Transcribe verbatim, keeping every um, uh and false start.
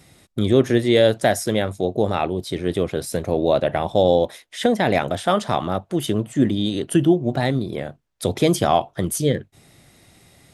你就直接在四面佛过马路，其实就是 Central World，然后剩下两个商场嘛，步行距离最多五百米，走天桥很近。